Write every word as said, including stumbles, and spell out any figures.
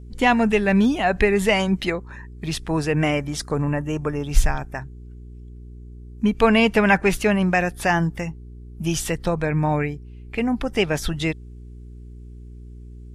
Mettiamo della mia, per esempio, rispose Mavis con una debole risata. Mi ponete una questione imbarazzante, disse Tobermory, che non poteva suggerire